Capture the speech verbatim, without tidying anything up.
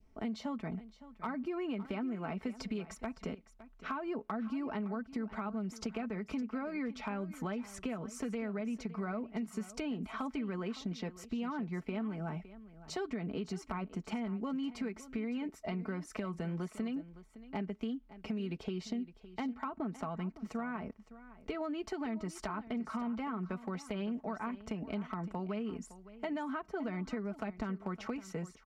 and children. Arguing in family life is to be expected. How you argue and work through problems together can grow your child's life skills so they are ready to grow and sustain healthy relationships beyond your family life. Children ages five to ten will need to experience and grow skills in listening, empathy, communication, and problem solving to thrive. They will need to learn to stop and calm down before saying or acting in harmful ways, and they'll have to learn to reflect on poor choices